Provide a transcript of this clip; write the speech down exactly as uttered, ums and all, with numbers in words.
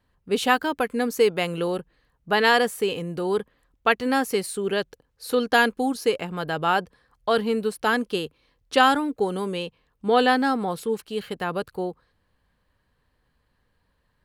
وشاکھاپٹنم سے بنگلور، بنارس سے اندور، پٹنہ سے سورت، سلطان پور سے احمد آباد اور ہندوستان کے چاروں کونوں میں مولانا موصوف کی خطابت کو